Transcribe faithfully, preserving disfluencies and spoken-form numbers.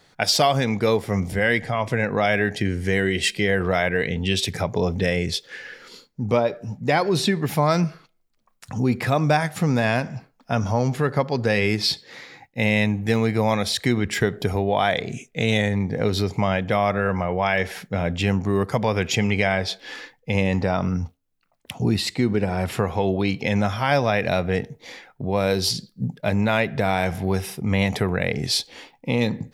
I saw him go from very confident rider to very scared rider in just a couple of days. But that was super fun. We come back from that. I'm home for a couple of days. And then we go on a scuba trip to Hawaii. And it was with my daughter, my wife, uh, Jim Brewer, a couple other chimney guys. And um, we scuba dive for a whole week. And the highlight of it was a night dive with manta rays. And